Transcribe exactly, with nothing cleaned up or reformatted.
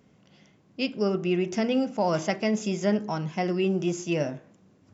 it will be returning for a second season on Halloween this year